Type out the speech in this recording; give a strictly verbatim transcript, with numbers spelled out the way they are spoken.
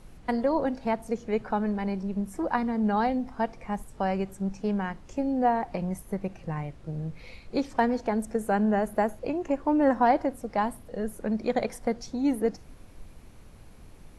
Hallo und herzlich willkommen, meine Lieben, zu einer neuen Podcast-Folge zum Thema Kinderängste begleiten. Ich freue mich ganz besonders, dass Inke Hummel heute zu Gast ist und ihre Expertise